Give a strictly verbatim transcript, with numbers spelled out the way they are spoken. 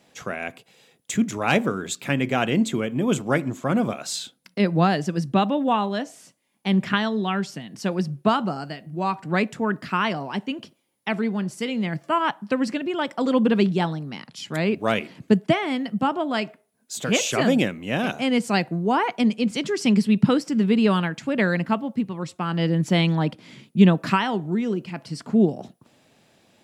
track, two drivers kind of got into it, and it was right in front of us. It was. It was Bubba Wallace and Kyle Larson. So it was Bubba that walked right toward Kyle. I think everyone sitting there thought there was going to be like a little bit of a yelling match, right? Right. But then Bubba like starts shoving him. him, yeah. And it's like, what? And it's interesting because we posted the video on our Twitter and a couple of people responded and saying like, you know, Kyle really kept his cool.